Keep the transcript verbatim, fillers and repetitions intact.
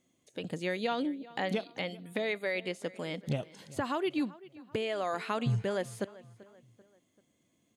because you're young and, yep. and very, very disciplined. Yep. So how did you build or how do you build a